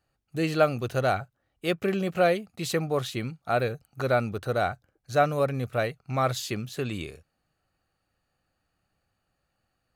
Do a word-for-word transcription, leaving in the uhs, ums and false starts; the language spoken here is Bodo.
दैज्लां बोथोरा एप्रिलनिफ्राय दिसेम्बरसिम आरो गोरान बोथोरा जानुवारिनिफ्राय मार्चसिम सोलियो।